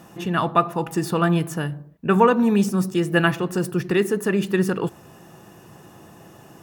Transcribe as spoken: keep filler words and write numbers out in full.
či naopak v obci Solenice. Do volební místnosti zde našlo cestu čtyřicet celá čtyřicet osm